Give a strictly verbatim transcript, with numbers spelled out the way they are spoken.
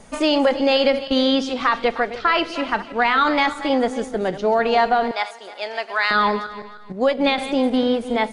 With native bees, you have different types. You have ground nesting. This is the majority of them, nesting in the ground. Wood nesting bees, nesting